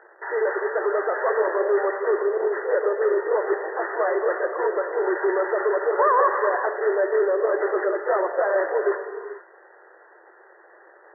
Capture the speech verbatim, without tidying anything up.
Quella che sta cosa fatto con le emozioni, iniziato per i troppi, affari questa cosa, come ti mandato la tua cosa, adrenalina, noi che tocca la cava, stare a